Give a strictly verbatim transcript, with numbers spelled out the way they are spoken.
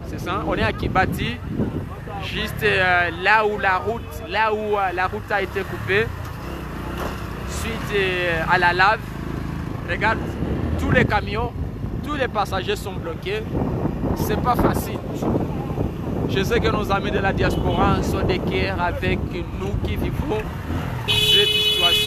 C'est ça, on est à Kibati, juste euh, là où la route, là où euh, la route a été coupée, suite euh, à la lave. Regarde, tous les camions, tous les passagers sont bloqués. C'est pas facile. Je sais que nos amis de la diaspora sont d'accord avec nous qui vivons cette situation.